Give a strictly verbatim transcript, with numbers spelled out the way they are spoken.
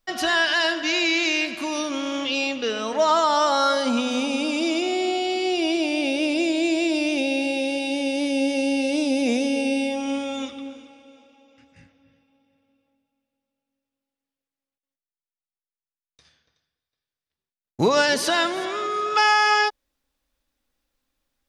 أبيكم إبراهيم وسمى